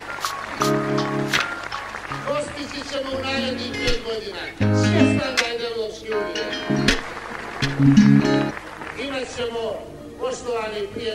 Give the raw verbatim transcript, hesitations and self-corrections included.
Postići ćemo u narednih pet godina sve standarde Evropske unije. Imat ćemo, poštovani prijatelji,